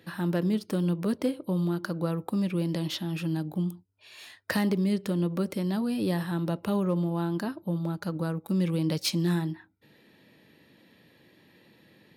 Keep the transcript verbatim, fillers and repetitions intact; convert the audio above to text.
Ahamba Milton Obote omu mwaka gwa rukumi rwenda nshanju na gumwe kandi Milton Obote nawe yahamba Paulo Muwanga omu mwaka gwa rukumi rwenda kinaana.